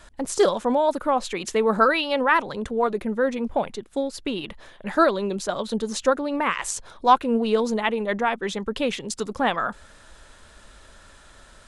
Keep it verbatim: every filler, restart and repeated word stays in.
And still, from all the cross streets, they were hurrying and rattling toward the converging point at full speed, and hurling themselves into the struggling mass, locking wheels and adding their drivers' imprecations to the clamor.